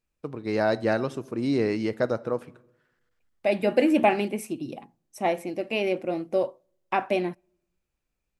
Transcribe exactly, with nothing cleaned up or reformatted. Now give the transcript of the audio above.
porque ya, ya lo sufrí eh, y es catastrófico. Pues yo principalmente sí iría. ¿Sabes? Siento que de pronto apenas.